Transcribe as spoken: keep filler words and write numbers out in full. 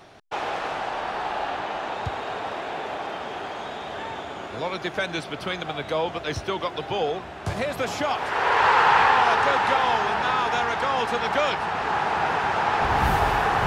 A lot of defenders between them and the goal, but they still got the ball. And here's the shot. Oh, a good goal, and now they're a goal to the good.